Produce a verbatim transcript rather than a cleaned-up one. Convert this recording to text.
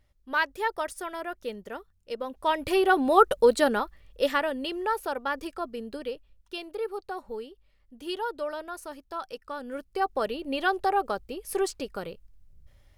ମାଧ୍ୟାକର୍ଷଣର କେନ୍ଦ୍ର ଏବଂ କଣ୍ଢେଇର ମୋଟ ଓଜନ ଏହାର ନିମ୍ନ ସର୍ବାଧିକ ବିନ୍ଦୁରେ କେନ୍ଦ୍ରୀଭୂତ ହୋଇ ଧୀର ଦୋଳନ ସହିତ ଏକ ନୃତ୍ୟ ପରି ନିରନ୍ତର ଗତି ସୃଷ୍ଟି କରେ ।